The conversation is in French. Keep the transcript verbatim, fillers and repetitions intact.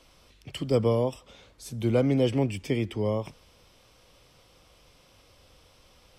Tout d'abord, c'est de l'aménagement du territoire.